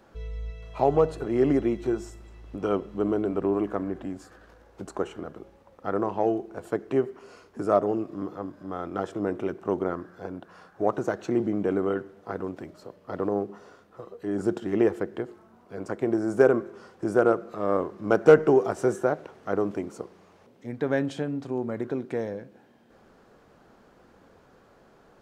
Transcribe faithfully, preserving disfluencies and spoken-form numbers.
How much really reaches the women in the rural communities? It's questionable. I don't know how effective is our own um, national mental health program, and what is actually being delivered. I don't think so. I don't know, uh, is it really effective? And second is, is there a, is there a uh, method to assess that? I don't think so. Intervention through medical care